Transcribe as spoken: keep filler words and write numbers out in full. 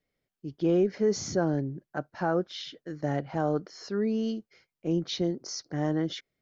He gave his son a pouch that held three ancient Spanish